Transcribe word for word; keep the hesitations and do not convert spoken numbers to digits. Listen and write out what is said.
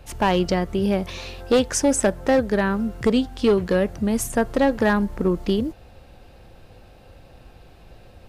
पाई जाती है। एक सौ सत्तर ग्राम ग्रीक योगर्ट में सत्रह ग्राम प्रोटीन,